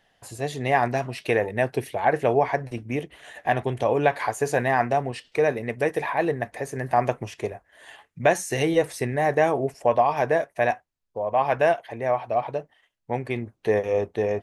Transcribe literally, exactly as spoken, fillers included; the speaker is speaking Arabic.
حسسهاش ان هي عندها مشكله لانها طفله. عارف لو هو حد كبير انا كنت اقول لك حسسها ان هي عندها مشكله، لان بدايه الحل انك تحس ان انت عندك مشكله. بس هي في سنها ده وفي وضعها ده فلا، في وضعها ده خليها واحده واحده. ممكن ت... ت...